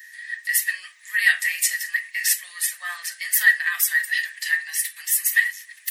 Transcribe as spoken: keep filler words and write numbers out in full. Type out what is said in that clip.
It's been really updated and it explores the world inside and outside the head of protagonist, Winston Smith.